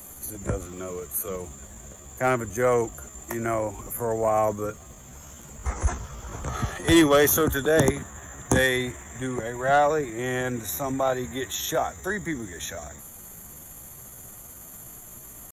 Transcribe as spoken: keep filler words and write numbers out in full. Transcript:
it doesn't know it. So kind of a joke, you know, for a while. But anyway, so today they do a rally and somebody gets shot. Three people get shot.